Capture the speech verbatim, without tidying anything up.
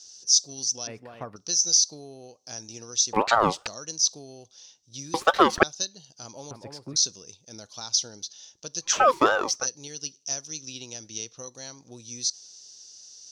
schools like Harvard Business School and the University of Virginia's Darden School use the PACE method um, almost exclusively in their classrooms. But the truth is that nearly every leading M B A program will use